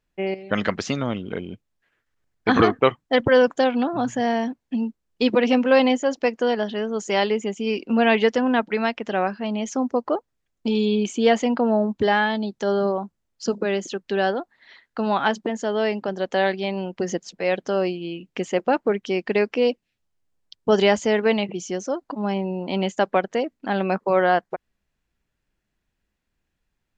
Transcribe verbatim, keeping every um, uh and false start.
con el campesino, el, el, el Ajá, productor. el productor, ¿no? O Ujú. sea, mm, y por ejemplo, en ese aspecto de las redes sociales y así, bueno, yo tengo una prima que trabaja en eso un poco y sí hacen como un plan y todo súper estructurado. Como has pensado en contratar a alguien pues experto y que sepa, porque creo que podría ser beneficioso como en, en esta parte, a lo mejor a-